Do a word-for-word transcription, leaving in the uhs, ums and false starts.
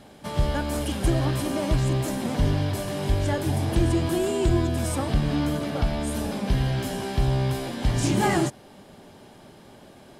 J'irai